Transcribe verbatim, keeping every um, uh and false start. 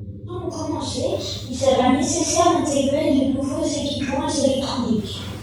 Pour commencer, il sera nécessaire d'intégrer de nouveaux équipements électroniques.